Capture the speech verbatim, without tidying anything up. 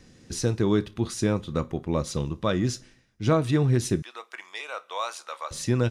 sessenta e oito por cento da população do país já haviam recebido a primeira dose da vacina